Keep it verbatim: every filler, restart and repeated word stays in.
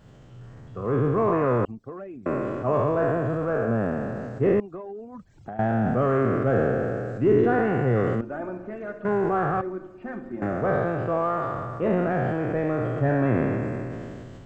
Parade, color legends, red man, hidden gold, and buried treasure. The exciting tales of the Diamond K are told by Hollywood's champion, Western star, internationally famous Ken Main.